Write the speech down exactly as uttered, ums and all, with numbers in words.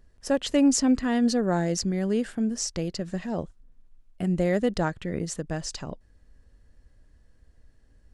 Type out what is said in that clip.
Such things sometimes arise merely from the state of the health, and there the doctor is the best help.